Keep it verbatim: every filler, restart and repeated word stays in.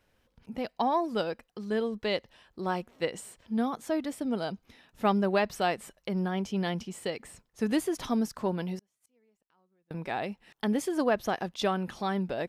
They all look a little bit like this, not so dissimilar from the websites in nineteen ninety-six. So this is Thomas Corman, who's a serious algorithm guy, and this is a website of John Kleinberg.